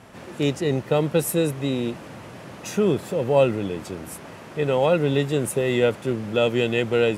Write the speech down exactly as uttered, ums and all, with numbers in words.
it encompasses the truth of all religions. You know, all religions say you have to love your neighbor as